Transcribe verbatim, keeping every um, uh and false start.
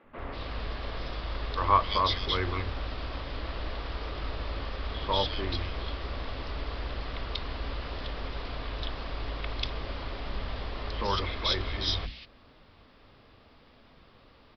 for hot sauce flavor. Salty. Sort of spicy.